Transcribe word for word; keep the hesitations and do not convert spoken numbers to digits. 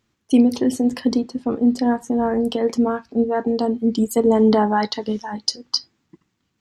Die Mittel sind Kredite vom internationalen Geldmarkt und werden dann in diese Länder weitergeleitet.